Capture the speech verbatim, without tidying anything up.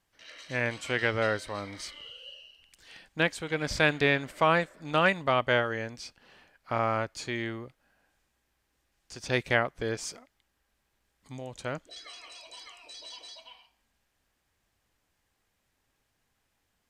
and trigger those ones. Next, we're going to send in five, nine barbarians uh, to to take out this mortar.